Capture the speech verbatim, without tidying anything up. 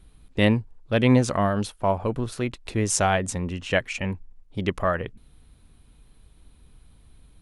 Then, letting his arms fall hopelessly to his sides in dejection, he departed.